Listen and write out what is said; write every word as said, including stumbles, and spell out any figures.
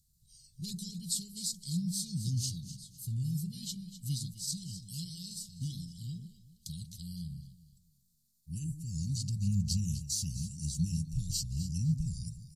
My Carpet Service and Solutions. For more information, visit C R I S B R O dot com. Wayfinds W G X C is made possible in part